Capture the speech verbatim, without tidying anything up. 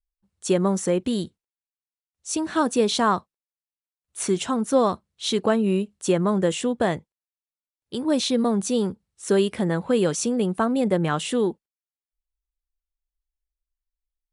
解梦随笔星号介绍：此创作是关于解梦的书本，因为是梦境，所以可能会有心灵方面的描述。